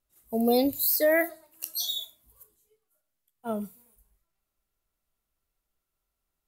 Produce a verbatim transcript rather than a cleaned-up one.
Windsor. Um.